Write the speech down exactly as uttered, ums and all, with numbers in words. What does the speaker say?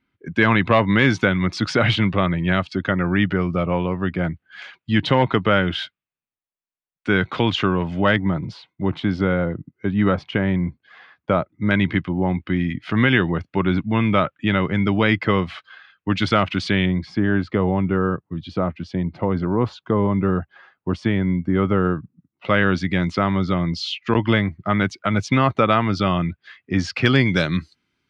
the only problem is then with succession planning, you have to kind of rebuild that all over again. You talk about the culture of Wegmans, which is a, a U S chain that many people won't be familiar with, but is one that, you know, in the wake of, we're just after seeing Sears go under, we're just after seeing Toys R Us go under, we're seeing the other players against Amazon struggling, and it's and it's not that Amazon is killing them,